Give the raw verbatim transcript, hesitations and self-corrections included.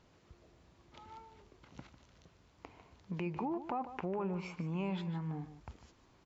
бегу по полю снежному